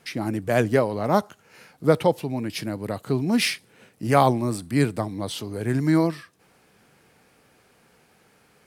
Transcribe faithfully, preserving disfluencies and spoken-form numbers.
yani belge olarak ve toplumun içine bırakılmış, yalnız bir damla su verilmiyor.